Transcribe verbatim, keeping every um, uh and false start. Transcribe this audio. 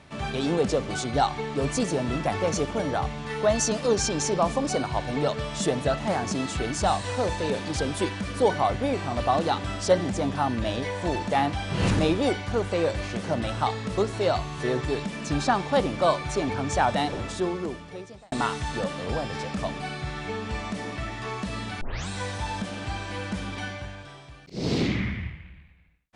也因为这不是药，有季节敏感、代谢困扰、关心恶性细胞风险的好朋友，选择太阳星全效克菲尔益生菌，做好日常的保养，身体健康没负担。每日克菲尔，时刻美好 ，Good Feel Feel Good， 请上快点购健康下单，输入推荐代码有额外的折扣。